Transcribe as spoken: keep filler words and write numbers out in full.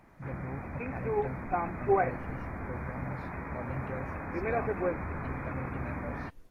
Into um, Suárez. Primera secuencia.